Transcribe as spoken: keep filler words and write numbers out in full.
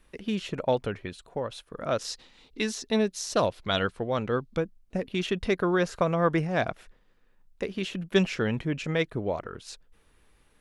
That he should alter his course for us is in itself matter for wonder, but that he should take a risk on our behalf, that he should venture into Jamaica waters,